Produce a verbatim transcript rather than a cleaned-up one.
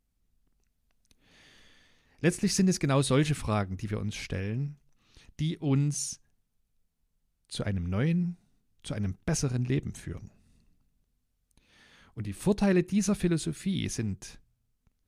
Letztlich sind es genau solche Fragen, die wir uns stellen, die uns zu einem neuen, zu einem besseren Leben führen. Und die Vorteile dieser Philosophie sind